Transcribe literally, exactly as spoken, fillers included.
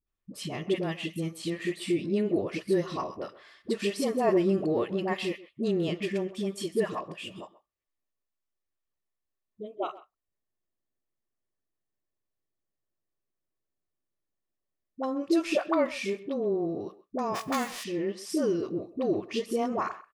前这段时间其实是去英国是最好的，就是现在的英国应该是一年之中天气最好的时候。真的。嗯，就是二十度到二十四五度之间吧。